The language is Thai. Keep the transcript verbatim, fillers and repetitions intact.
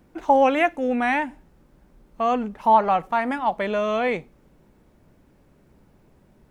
โทรเรียกกูไหมเออถอดหลอดไฟแม่งออกไปเลย